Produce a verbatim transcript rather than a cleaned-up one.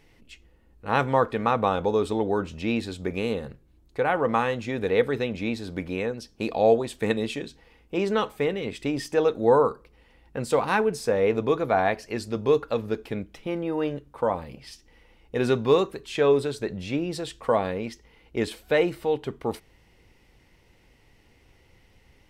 And I've marked in my Bible those little words, Jesus began. Could I remind you that everything Jesus begins, He always finishes? He's not finished. He's still at work. And so I would say the book of Acts is the book of the continuing Christ. It is a book that shows us that Jesus Christ is faithful to perform